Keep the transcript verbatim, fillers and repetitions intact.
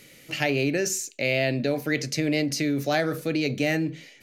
hiatus. And don't forget to tune in to Flyover Footy again